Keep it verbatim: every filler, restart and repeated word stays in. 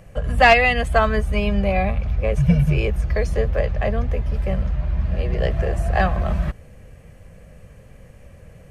Zaira and Osama's name there. If you guys can see, it's cursive, but I don't think you can. Maybe like this. I don't know.